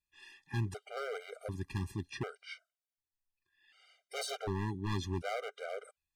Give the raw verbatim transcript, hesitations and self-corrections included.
and decay of the Catholic Church. Isidore was without a doubt